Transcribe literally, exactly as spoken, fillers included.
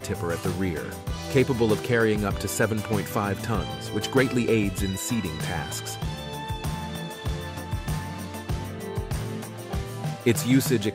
tipper at the rear, capable of carrying up to seven point five tons, which greatly aids in seeding tasks. Its usage